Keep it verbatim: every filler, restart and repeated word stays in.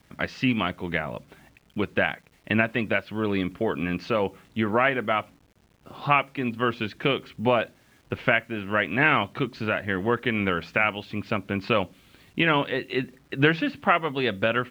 I see Michael Gallup with Dak, and I think that's really important. And so you're right about Hopkins versus Cooks, but the fact is right now Cooks is out here working and they're establishing something. So, you know, it, it, there's just probably a better